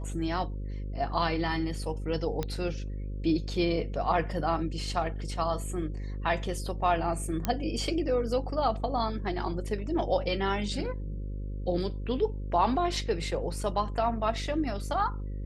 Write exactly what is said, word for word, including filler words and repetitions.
kahvaltını yap, e, ailenle sofrada otur, bir iki arkadan bir şarkı çalsın, herkes toparlansın, hadi işe gidiyoruz okula falan, hani anlatabildim mi? O enerji, o mutluluk bambaşka bir şey. O sabahtan başlamıyorsa